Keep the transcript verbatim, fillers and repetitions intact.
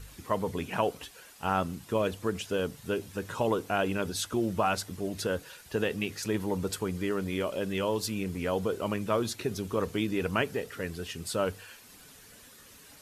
He probably helped um, guys bridge the the, the college, uh, you know, the school basketball to, to that next level in between there and the and the Aussie N B L. But I mean, those kids have got to be there to make that transition. So